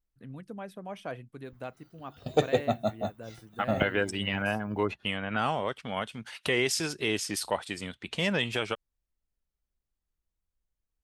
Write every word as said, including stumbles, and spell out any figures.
Tem muito mais pra mostrar. A gente podia dar tipo uma prévia das A préviazinha, né? ideias. Um gostinho, né? Não, ótimo, ótimo. Que é esses, esses cortezinhos pequenos, a gente já joga